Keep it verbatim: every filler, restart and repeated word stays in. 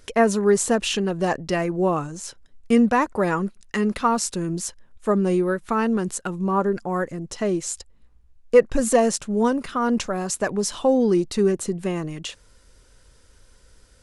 as a reception of that day was, in background and costumes, from the refinements of modern art and taste, it possessed one contrast that was wholly to its advantage.